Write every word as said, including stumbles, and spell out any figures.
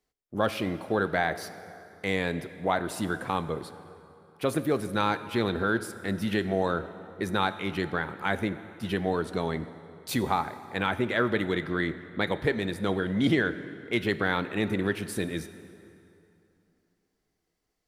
rushing quarterbacks and wide receiver combos. Justin Fields is not Jalen Hurts, and D J Moore is not A J Brown. I think D J Moore is going too high, and I think everybody would agree Michael Pittman is nowhere near A J Brown, and Anthony Richardson is